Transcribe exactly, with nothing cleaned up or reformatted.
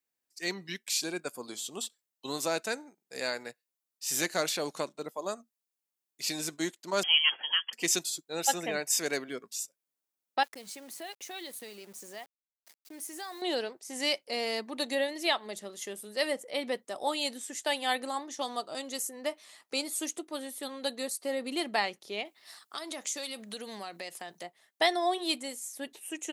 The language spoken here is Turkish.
en büyük kişilere hedef alıyorsunuz. Bunun zaten yani size karşı avukatları falan işinizi büyük ihtimal kesin tutuklanırsınız garantisi verebiliyorum size. Bakın şimdi şöyle söyleyeyim size. Şimdi sizi anlıyorum. Sizi e, burada görevinizi yapmaya çalışıyorsunuz. Evet, elbette on yedi suçtan yargılanmış olmak öncesinde beni suçlu pozisyonunda gösterebilir belki. Ancak şöyle bir durum var beyefendi. Ben on yedi su- suçu